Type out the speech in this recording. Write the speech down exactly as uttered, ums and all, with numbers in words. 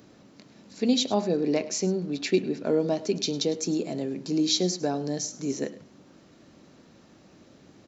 Finish off your relaxing retreat with aromatic ginger tea and a delicious wellness dessert.